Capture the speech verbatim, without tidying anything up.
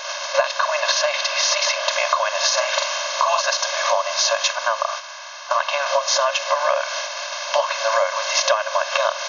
That coin of safety, ceasing to be a coin of safety, caused us to move on in search of another, and I came upon Sergeant Moreau, blocking the road with his dynamite gun.